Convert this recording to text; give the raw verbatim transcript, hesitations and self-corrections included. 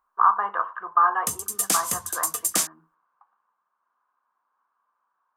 Arbeit auf globaler Ebene weiterzuentwickeln.